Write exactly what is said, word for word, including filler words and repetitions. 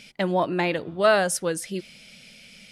And what made it worse was he